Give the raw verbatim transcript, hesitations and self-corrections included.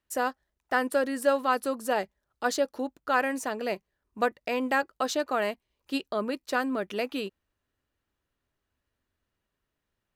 चा तांचो रिझव वाचोंक जाय अशें खूब कारण सांगलें बट एंडाक अशें कळ्ळें की अमीत शान म्हटलें की